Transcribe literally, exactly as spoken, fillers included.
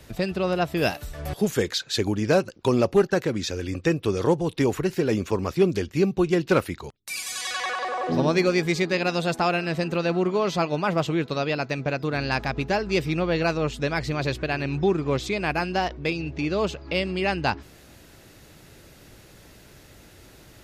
Centro de la ciudad. Jufex Seguridad, con la puerta que avisa del intento de robo, te ofrece la información del tiempo y el tráfico. Como digo, diecisiete grados hasta ahora en el centro de Burgos, algo más va a subir todavía la temperatura en la capital, diecinueve grados de máxima se esperan en Burgos y en Aranda, veintidós en Miranda.